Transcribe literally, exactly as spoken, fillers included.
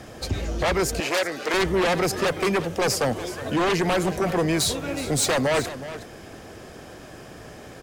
Obras que geram emprego e obras que atendem a população. E hoje mais um compromisso com o Cianorte.